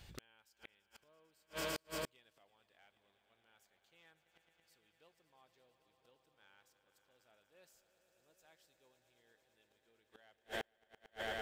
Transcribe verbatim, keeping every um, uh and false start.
mask and close. Again, if I wanted to add more than one mask, I can. So we built a module, we built a mask. Let's close out of this, and let's actually go in here, and then we go to grab. grab